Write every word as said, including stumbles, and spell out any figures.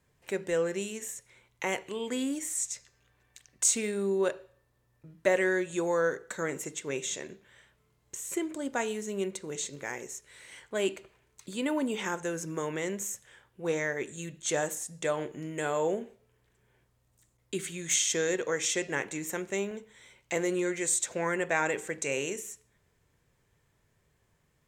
abilities, at least to better your current situation, simply by using intuition, guys. Like, you know when you have those moments where you just don't know if you should or should not do something, and then you're just torn about it for days?